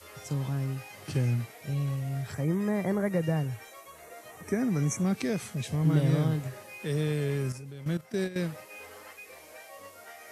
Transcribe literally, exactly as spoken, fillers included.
בצהריים. כן. חיים אין רגע דל. כן, אבל נשמע כיף, נשמע מעניין. מאוד. זה באמת...